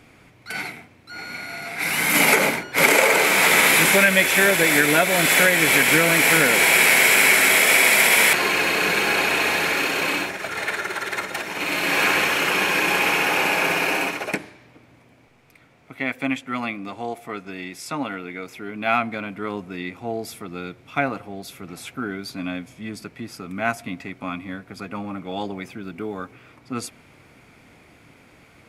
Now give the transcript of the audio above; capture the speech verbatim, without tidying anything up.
Just want to make sure that you're level and straight as you're drilling through. Okay, I finished drilling the hole for the cylinder to go through. Now I'm going to drill the holes for the pilot holes for the screws, and I've used a piece of masking tape on here because I don't want to go all the way through the door. So this